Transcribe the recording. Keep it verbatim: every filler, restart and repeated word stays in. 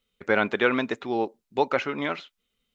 pero anteriormente estuvo Boca Juniors,